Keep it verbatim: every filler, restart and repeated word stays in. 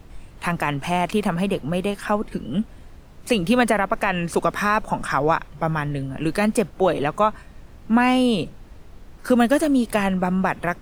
ทางการแพทย์ที่ทำให้เด็กไม่ได้เข้าถึงสิ่งที่มันจะรับประกันสุขภาพของเขาอะประมาณนึงหรือการเจ็บป่วยแล้วก็ไม่คือมันก็จะมีการบำบัดรัก